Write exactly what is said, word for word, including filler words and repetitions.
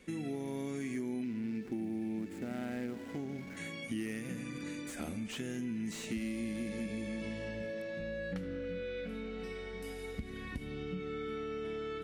我永不在乎，也藏真情。